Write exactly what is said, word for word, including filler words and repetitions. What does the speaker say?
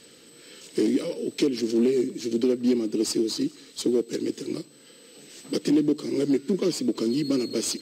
et auquel je voulais, je voudrais bien m'adresser aussi, ce qui va permettre là. Mais pourquoi c'est Bokangi, Banabasi?